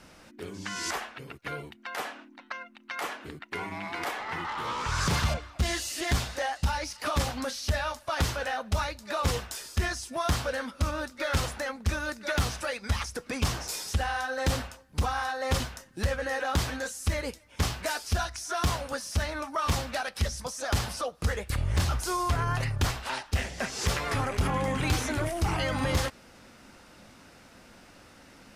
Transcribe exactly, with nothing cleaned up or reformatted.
This is that ice cold Michelle fight for that white gold. This one for them hood girls, them good girls, straight masterpieces. Styling, wildin', living it up in the city. Got Chuck's on with Saint Laurent. Gotta kiss myself, I'm so pretty. I'm too hot. Call the police and the fireman.